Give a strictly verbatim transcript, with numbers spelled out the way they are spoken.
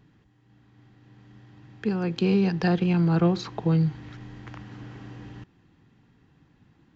пелагея дарья мороз конь